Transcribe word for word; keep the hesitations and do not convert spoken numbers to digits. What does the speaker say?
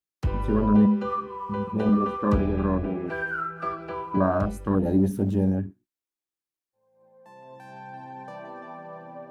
Secondo me, nelle storiche proprio, la storia di questo genere.